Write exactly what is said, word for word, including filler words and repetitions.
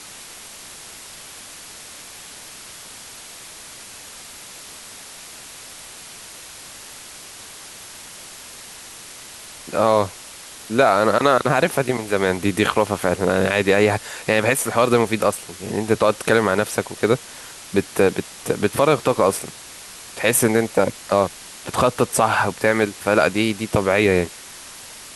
اه لا، انا انا انا عارفها دي من زمان، دي دي خرافه فعلا. انا عادي اي ح- يعني بحس الحوار ده مفيد اصلا، يعني انت تقعد تتكلم مع نفسك وكده، بت بت بتفرغ طاقه اصلا، تحس ان انت اه بتخطط صح وبتعمل، فلا دي دي طبيعيه يعني.